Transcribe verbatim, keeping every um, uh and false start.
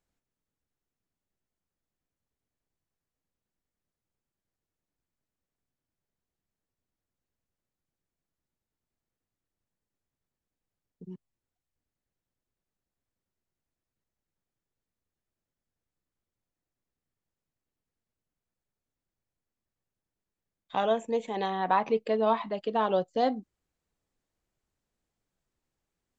خلاص ماشي، انا هبعتلك كذا واحدة كده على الواتساب.